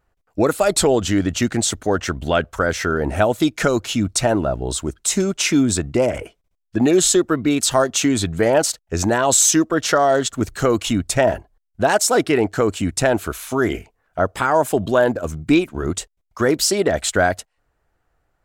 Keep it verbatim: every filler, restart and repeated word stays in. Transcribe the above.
What if I told you that you can support your blood pressure and healthy C O Q ten levels with two chews a day? The new SuperBeets Heart Chews Advanced is now supercharged with C O Q ten. That's like getting C O Q ten for free. Our powerful blend of beetroot, grapeseed extract,